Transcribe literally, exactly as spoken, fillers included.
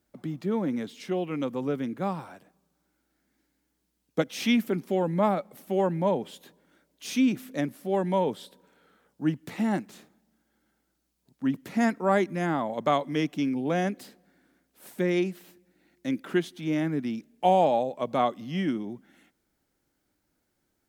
be doing as children of the living God. But chief and foremost, chief and foremost, repent. Repent right now about making Lent, faith, and Christianity all about you